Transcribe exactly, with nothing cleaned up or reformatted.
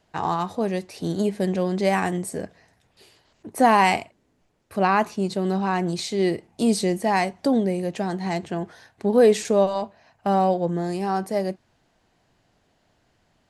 秒啊，或者停一分钟这样子。在普拉提中的话，你是一直在动的一个状态中，不会说，呃，我们要在一个